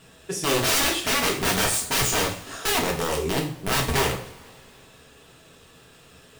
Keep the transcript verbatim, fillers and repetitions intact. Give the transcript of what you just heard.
This is Strictly a Special Holiday Report.